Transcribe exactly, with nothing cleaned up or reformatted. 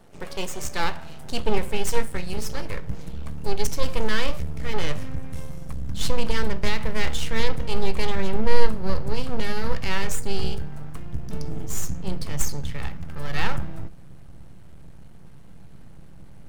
for tasty stock. Keep in your freezer for use later. You just take a knife, kind of shimmy down the back of that shrimp, and you're going to remove what we know as the intestine tract. Pull it out.